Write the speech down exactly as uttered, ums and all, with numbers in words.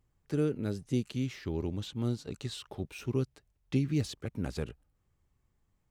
ترٛٲو نزدیٖکی show rooms منز ٲکس خوبصورت ٹی وی یس پٮ۪ٹھ نظر۔